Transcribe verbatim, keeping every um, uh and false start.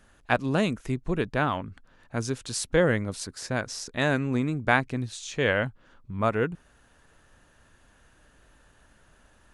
At length he put it down, as if despairing of success, and, leaning back in his chair, muttered,